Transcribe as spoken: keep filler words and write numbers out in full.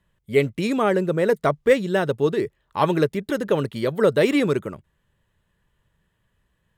என் team ஆளுங்க மேல தப்பே இல்லாதபோது அவங்கள திட்டுறதுக்கு அவனுக்கு எவ்ளோ தைரியம் இருக்கணும்!